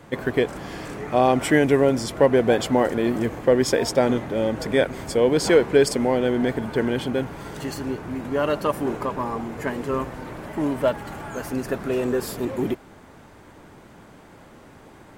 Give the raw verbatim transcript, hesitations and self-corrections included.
Cricket, um, three hundred runs is probably a benchmark, and you probably set a standard um, to get. So we'll see how it plays tomorrow, and then we make a determination then. Jason, we had a tough World Cup, um, trying to prove that West Indies could play in this in O D I.